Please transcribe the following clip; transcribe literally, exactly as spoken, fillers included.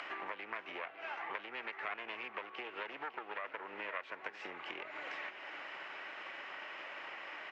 वलीमा दिया। वलीमे में खाने नहीं बल्कि गरीबों को बुलाकर उनमें राशन तकसीम किए।